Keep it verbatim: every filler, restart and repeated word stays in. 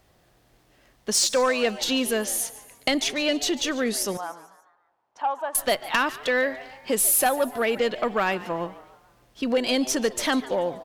The story of Jesus' entry into Jerusalem tells us that after his celebrated arrival, he went into the temple